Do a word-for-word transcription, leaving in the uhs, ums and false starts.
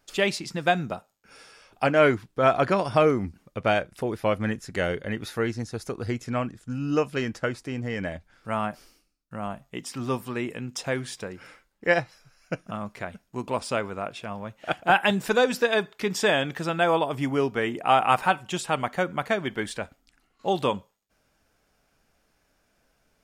Jace, it's November. I know, but I got home about forty-five minutes ago and it was freezing, so I stuck the heating on. It's lovely and toasty in here now. Right, right. It's lovely and toasty. Yeah. Okay, we'll gloss over that, shall we? Uh, and for those that are concerned, because I know a lot of you will be, I, I've had just had my co- my COVID booster. All done.